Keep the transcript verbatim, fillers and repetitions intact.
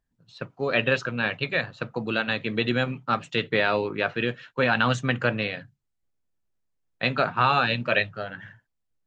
सबको एड्रेस करना है, ठीक है, सबको बुलाना है कि बेदी मैम आप स्टेज पे आओ, या फिर कोई अनाउंसमेंट करनी है। एंकर, हाँ एंकर एंकर